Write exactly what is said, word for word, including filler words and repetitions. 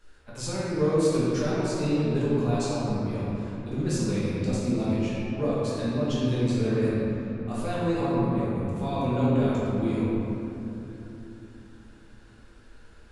At the side of the road stood a travel-stained middle-class automobile, with a miscellany of dusty luggage, rugs, and luncheon things therein. A family automobile, with the father no doubt at the wheel.